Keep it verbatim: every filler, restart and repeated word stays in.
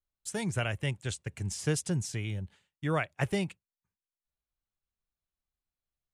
things that I think just the consistency, and you're right. I think